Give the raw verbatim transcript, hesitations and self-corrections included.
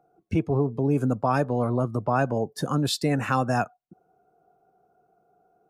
people who believe in the Bible or love the Bible to understand how that